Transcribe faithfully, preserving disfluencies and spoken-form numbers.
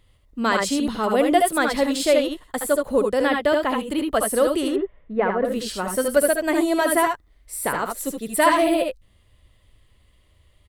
माझी भावंडंच माझ्याविषयी असं खोटंनाटं काहीतरी पसरवतील यावर विश्वासच बसत नाहीये माझा. साफ चुकीचं आहे हे.